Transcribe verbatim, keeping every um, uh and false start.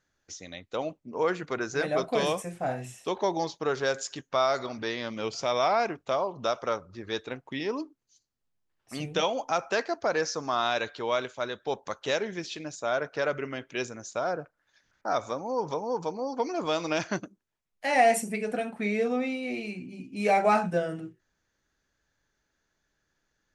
assim, né? Então, hoje, por exemplo, eu Melhor coisa que tô, você faz. tô com alguns projetos que pagam bem o meu salário e tal, dá para viver tranquilo. Sim. Então, até que apareça uma área que eu olhe e fale, pô, pá, quero investir nessa área, quero abrir uma empresa nessa área. Ah, vamos, vamos, vamos, vamos levando, né? É, você fica tranquilo e, e, e aguardando.